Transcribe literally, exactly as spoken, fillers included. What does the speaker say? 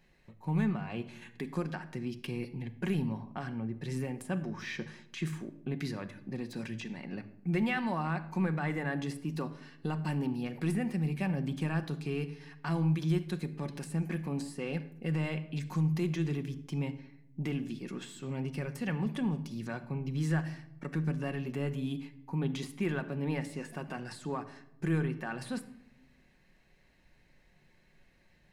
Come mai? Ricordatevi che nel primo anno di presidenza Bush ci fu l'episodio delle Torri Gemelle. Veniamo a come Biden ha gestito la pandemia. Il presidente americano ha dichiarato che ha un biglietto che porta sempre con sé ed è il conteggio delle vittime del virus, una dichiarazione molto emotiva, condivisa proprio per dare l'idea di come gestire la pandemia sia stata la sua priorità. La sua